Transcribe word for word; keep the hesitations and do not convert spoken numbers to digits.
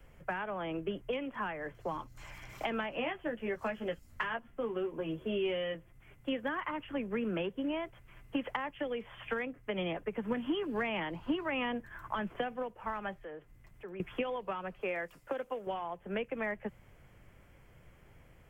battling the entire swamp. And my answer to your question is absolutely. He is. He's not actually remaking it. He's actually strengthening it, because when he ran, he ran on several promises to repeal Obamacare, to put up a wall, to make America